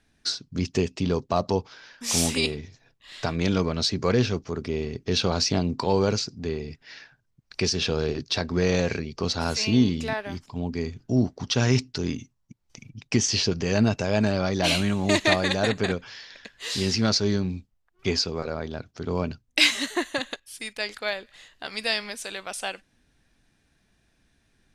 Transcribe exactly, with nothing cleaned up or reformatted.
viste, estilo Papo, como Sí. que también lo conocí por ellos, porque ellos hacían covers de, qué sé yo, de Chuck Berry y cosas Sí, así, y, claro. y como que, uh, escuchá esto y, y qué sé yo, te dan hasta ganas de bailar. A mí no me gusta bailar, pero, y encima soy un queso para bailar, pero bueno. Sí, tal cual. A mí también me suele pasar.